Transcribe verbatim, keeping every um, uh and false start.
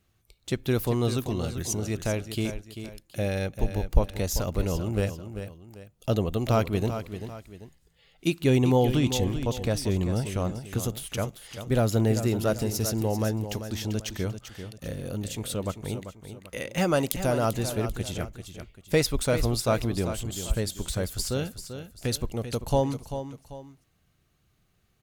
Cep telefonunuzu kullanabilirsiniz. Yeter ki e, bu, bu podcast'a abone olun ve adım adım takip edin. İlk yayınım olduğu için podcast yayınımı şu an kısa tutacağım. Biraz da nezleyim. Zaten sesim normalin çok dışında çıkıyor. Ee, onun için kusura bakmayın. Ee, hemen iki tane adres verip kaçacağım. Facebook sayfamızı takip ediyor musunuz? Facebook sayfası facebook nokta com